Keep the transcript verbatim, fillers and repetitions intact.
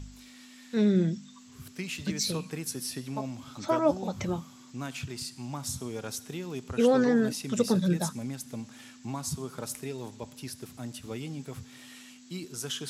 うん、В тысяча девятьсот тридцать седьмом году начались массовые расстрелы, и прошло ровно семьдесят лет с моментом массовых расстрелов баптистов-антивоенников, и за шестьсот